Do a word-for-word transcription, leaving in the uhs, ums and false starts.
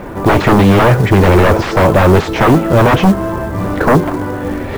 later in the year, which means I'm going to be able to start down this tree, I imagine. Cool.